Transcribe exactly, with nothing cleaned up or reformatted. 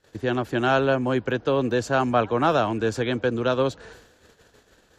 Policía Nacional moi preto desa balconada, onde seguen pendurados